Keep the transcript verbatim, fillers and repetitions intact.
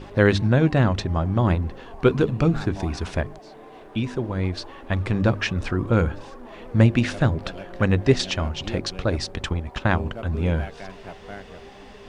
There is no doubt in my mind but that both of these effects, ether waves and conduction through Earth, may be felt when a discharge takes place between a cloud and the Earth.